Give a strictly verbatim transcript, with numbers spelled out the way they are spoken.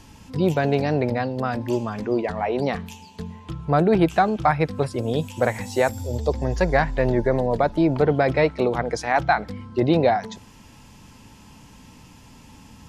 dibandingkan dengan madu-madu yang lainnya. Madu hitam pahit plus ini berkhasiat untuk mencegah dan juga mengobati berbagai keluhan kesehatan. Jadi nggak